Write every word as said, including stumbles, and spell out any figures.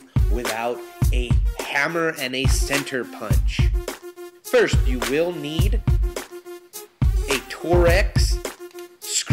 without a hammer and a center punch. First, you will need a Torx